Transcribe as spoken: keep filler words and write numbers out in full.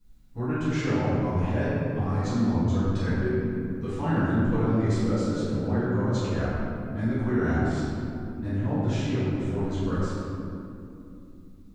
In order to show how the head, eyes, and lungs are protected, the firemen put on the asbestos and wire gauze cap and the cuirass and held the shield before his breast.